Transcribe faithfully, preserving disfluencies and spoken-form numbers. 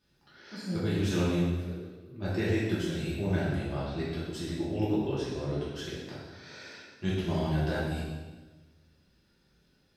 Ihmisillä on niin, mä en tiedä liittyykö se niihin unelmiin, vaan se liittyy joku niin ulkopuolisiin odotuksiin, että nyt mä oon jotain niin